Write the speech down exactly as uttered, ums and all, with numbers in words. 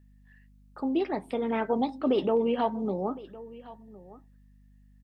Không biết là Selena Gomez có bị đôi không nữa.